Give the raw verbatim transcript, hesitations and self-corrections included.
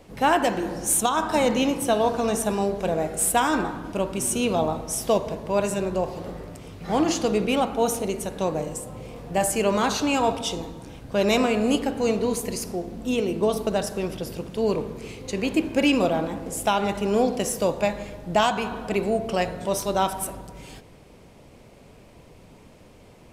Kada bi svaka jedinica lokalne samouprave sama propisivala stope poreza na dohodak, ono što bi bila posljedica toga jest da siromašnije općine koje nemaju nikakvu industrijsku ili gospodarsku infrastrukturu će biti primorane stavljati nulte stope da bi privukle poslodavce.